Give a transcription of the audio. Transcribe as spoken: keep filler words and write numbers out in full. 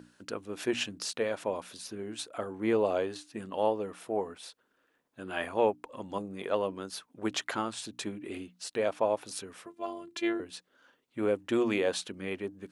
of efficient staff officers are realized in all their force, and I hope among the elements which constitute a staff officer for volunteers, you have duly estimated the